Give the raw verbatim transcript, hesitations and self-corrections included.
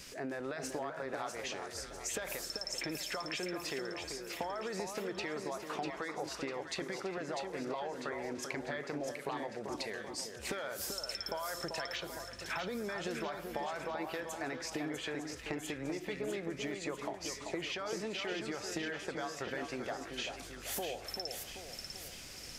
and they're less likely to have issues. Second, construction materials. Fire-resistant materials like concrete or steel typically result in lower premiums compared to more flammable materials. Third, fire protection. Having measures like fire blankets and extinguishers can significantly reduce your costs. It shows insurers you're serious about preventing damage. Fourth,